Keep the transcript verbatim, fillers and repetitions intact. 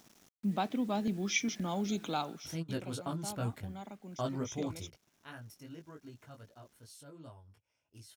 Va trobar dibuixos nous i claus, i representava una reconstrucció més... and deliberately covered up for so long is